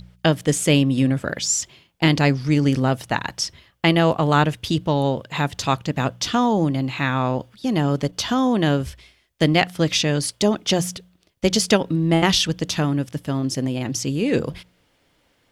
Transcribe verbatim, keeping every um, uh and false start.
of the same universe. And I really love that. I know a lot of people have talked about tone and how, you know, the tone of the Netflix shows don't just, they just don't mesh with the tone of the films in the M C U.